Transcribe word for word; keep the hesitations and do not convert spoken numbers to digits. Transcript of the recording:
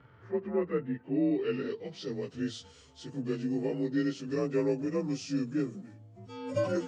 Fatima Tadiko, elle est observatrice. C'est pour Gadjigova modérer ce grand dialogue. Mesdames, messieurs, bienvenue.